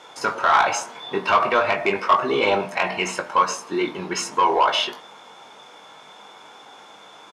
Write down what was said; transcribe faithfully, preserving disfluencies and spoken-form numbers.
Surprise! The torpedo had been properly aimed at his supposedly invisible warship.